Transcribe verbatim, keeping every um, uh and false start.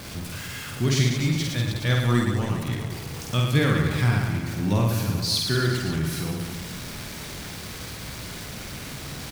Wishing each and every one of you a very happy, love-filled, spiritually filled